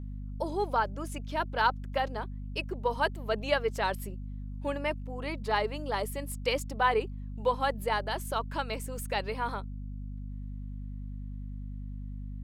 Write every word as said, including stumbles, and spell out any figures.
ਉਹ ਵਾਧੂ ਸਿੱਖਿਆ ਪ੍ਰਾਪਤ ਕਰਨਾ ਇੱਕ ਬਹੁਤ ਵਧੀਆ ਵਿਚਾਰ ਸੀ! ਹੁਣ ਮੈਂ ਪੂਰੇ ਡਰਾਈਵਿੰਗ ਲਾਇਸੈਂਸ ਟੈਸਟ ਬਾਰੇ ਬਹੁਤ ਜ਼ਿਆਦਾ ਸੌਖਾ ਮਹਿਸੂਸ ਕਰ ਰਿਹਾ ਹਾਂ।